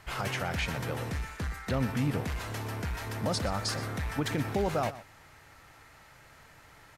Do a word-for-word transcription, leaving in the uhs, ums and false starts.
high traction ability. Dung beetle. Musk oxen, which can pull about